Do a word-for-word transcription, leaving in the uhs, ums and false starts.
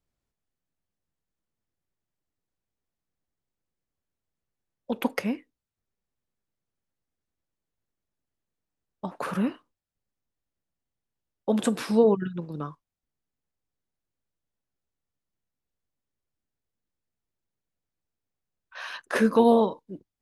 어떻게? 아, 그래? 엄청 부어오르는구나. 그거